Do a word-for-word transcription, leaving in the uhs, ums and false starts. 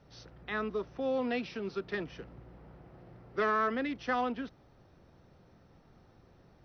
and the full nation's attention. There are many challenges